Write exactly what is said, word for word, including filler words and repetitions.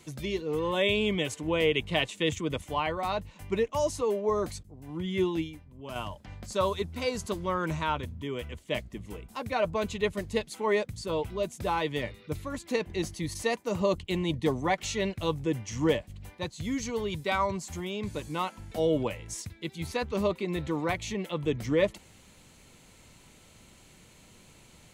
is the lamest way to catch fish with a fly rod, but it also works really well. So it pays to learn how to do it effectively. I've got a bunch of different tips for you, so let's dive in. The first tip is to set the hook in the direction of the drift. That's usually downstream, but not always. If you set the hook in the direction of the drift,